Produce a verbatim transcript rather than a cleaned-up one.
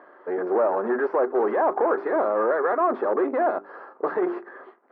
as well. And you're just like, well, yeah, of course, yeah, right, right on, Shelby, yeah. Like,